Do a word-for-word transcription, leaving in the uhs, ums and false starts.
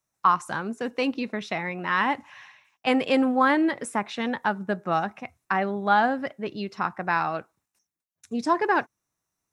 Awesome. So thank you for sharing that. And in one section of the book, I love that you talk about, you talk about